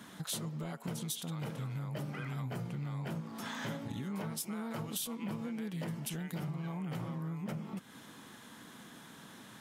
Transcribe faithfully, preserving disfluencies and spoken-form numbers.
Act so backwards and stunned, don't know, don't know, don't know. Even last night I was something of an idiot, drinking alone in my room.